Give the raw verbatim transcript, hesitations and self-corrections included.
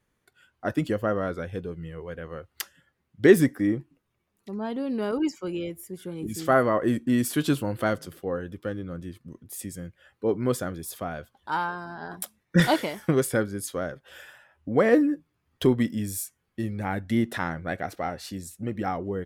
I think you're five hours ahead of me or whatever. Basically, Um, I don't know. I always forget which one it it's is. five hours. It, it switches from five to four depending on the season, but most times it's five. Ah, okay. Most times it's five. When Toby is in her daytime, like as far as she's maybe at work